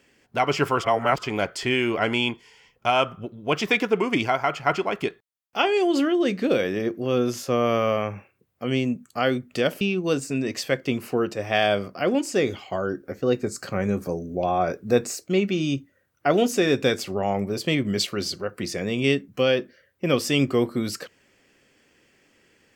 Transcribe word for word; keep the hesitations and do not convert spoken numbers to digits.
That was your first time watching that too. I mean, uh, what'd you think of the movie? How, how'd you, how'd you like it? I mean, it was really good. It was, uh, I mean, I definitely wasn't expecting for it to have, I won't say heart. I feel like that's kind of a lot. That's maybe, I won't say that that's wrong, but it's maybe misrepresenting it. But, you know, seeing Goku's